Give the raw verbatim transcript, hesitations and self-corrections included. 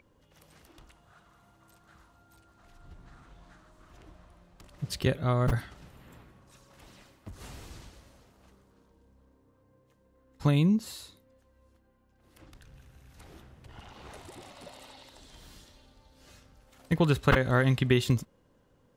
Let's get our planes. I think we'll just play our incubation